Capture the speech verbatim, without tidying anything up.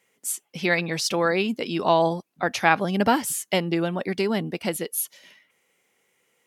hearing your story that you all are traveling in a bus and doing what you're doing, because it's,